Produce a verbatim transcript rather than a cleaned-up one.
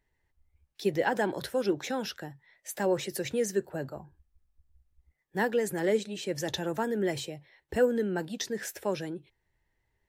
Kiedy Adam otworzył książkę, stało się coś niezwykłego. Nagle znaleźli się w zaczarowanym lesie, pełnym magicznych stworzeń,